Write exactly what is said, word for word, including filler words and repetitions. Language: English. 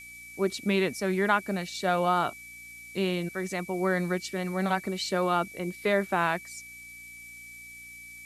which made it so you're not going to show up in, for example, we're in Richmond, we're not going to show up in Fairfax